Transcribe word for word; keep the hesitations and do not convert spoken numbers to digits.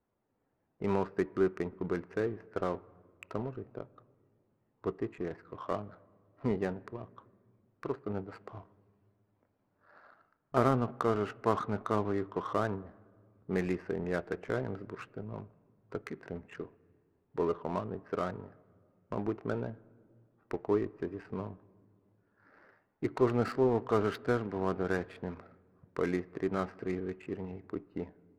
І мостить липень кубельце із трав. Та може й так. Бо ти чиясь кохана. Ні, я не плакав. Просто не доспав. А ранок, кажеш, пахне кавою кохання, меліса й м'ята чаєм з бурштином. Таки тремчу, бо лихоманить зрання. Мабуть, мене впокоїться зі сном. І кожне слово, кажеш, теж бува доречним в палістрі настрої вечірньої путі.